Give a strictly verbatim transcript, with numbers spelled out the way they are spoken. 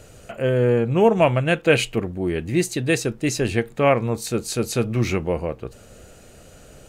Е, норма мене теж турбує. двісті десять тисяч гектар, ну це, це, це дуже багато.